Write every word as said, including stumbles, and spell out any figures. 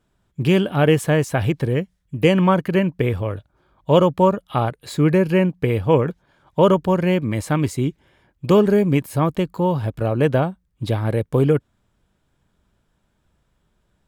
ᱜᱮᱞᱟᱨᱮᱥᱟᱭ ᱥᱟᱹᱦᱤᱛ ᱨᱮ ᱰᱮᱱᱢᱟᱨᱠ ᱨᱮᱱ ᱯᱮ ᱦᱚᱲ ᱚᱨᱚᱯᱚᱨ ᱟᱨ ᱥᱩᱭᱰᱮᱱ ᱨᱮᱱ ᱯᱮ ᱦᱚᱲ ᱚᱨᱚᱯᱚᱨ ᱨᱮ ᱢᱮᱥᱟᱢᱤᱥᱤ ᱫᱚᱞᱨᱮ ᱢᱤᱫᱥᱟᱣᱛᱮ ᱠᱚ ᱦᱮᱯᱨᱟᱣ ᱞᱮᱫᱟ, ᱡᱟᱦᱟᱸᱨᱮ ᱯᱳᱭᱞᱳ